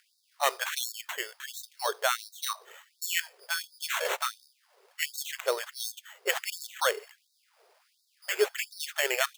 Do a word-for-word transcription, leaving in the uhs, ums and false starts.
um, that I need to, to support that. So, and the system in Silicon Valley is being sprayed. Because people are standing up